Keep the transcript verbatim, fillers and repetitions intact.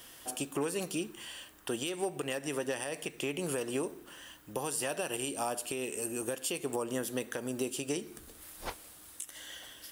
की क्लोजिंग की तो ये वो बुनियादी वजह है कि ट्रेडिंग वैल्यू बहुत ज़्यादा रही। आज के अगरचे के वॉल्यूम्स में कमी देखी गई।